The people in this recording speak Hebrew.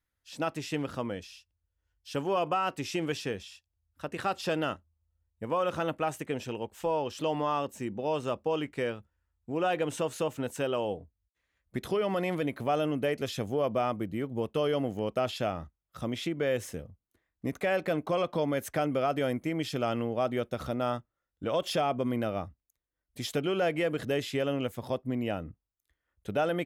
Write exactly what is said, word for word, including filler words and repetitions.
שנת תשעים וחמש. שבוע הבא תשעים ושש. חתיכת שנה. יבואו לכאן לפלסטיקים של רוקפור, שלמה ארצי, ברוזה, פוליקר, ואולי גם סוף סוף נצא לאור. פיתחו יומנים ונקבע לנו דייט לשבוע הבא בדיוק באותו יום ובאותה שעה. חמישי בעשר. נתקהל כאן כל הקומץ, כאן ברדיו האינטימי שלנו, רדיו התחנה, לעוד שעה במנהרה. תשתדלו להגיע בכדי שיהיה לנו לפחות מניין. תודה למי